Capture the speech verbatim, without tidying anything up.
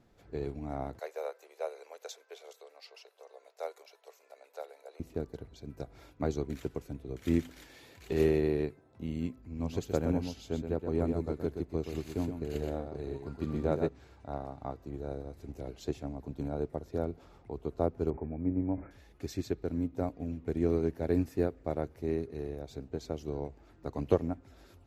eh, unha caída de actividade de moitas empresas do noso sector do metal, que é un sector fundamental en Galicia, que representa máis do vinte por cento do P I B, eh, e nos estaremos sempre apoiando calquer tipo de solución que dé eh, continuidade á actividade da central, sexa unha continuidade parcial ou total, pero como mínimo que si se permita un período de carencia para que eh, as empresas do, da contorna